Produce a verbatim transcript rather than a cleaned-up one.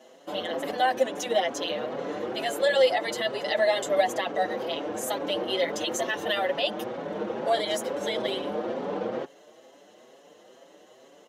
I was like, I'm not going to do that to you. Because literally every time we've ever gone to a rest stop, Burger King, something either takes a half an hour to make, or they just completely